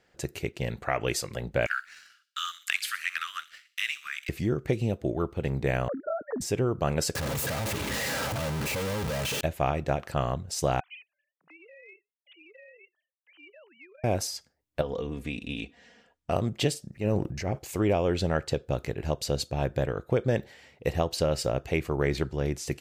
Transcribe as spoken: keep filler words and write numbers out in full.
to kick in probably something better. Um, thanks for hanging on. Anyway, if you're picking up what we're putting down, consider buying us a cup of coffee on hello-fi.com slash S L O V E. Um, just, you know, drop three dollars in our tip bucket. It helps us buy better equipment. It helps us uh, pay for razor blades to